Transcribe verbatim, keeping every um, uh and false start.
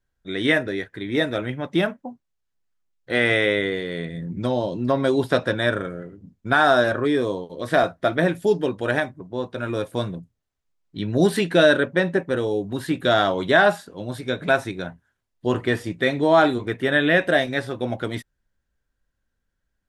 leyendo y escribiendo al mismo tiempo. Eh, no, no me gusta tener nada de ruido. O sea, tal vez el fútbol, por ejemplo, puedo tenerlo de fondo. Y música de repente, pero música o jazz o música clásica. Porque si tengo algo que tiene letra, en eso como que me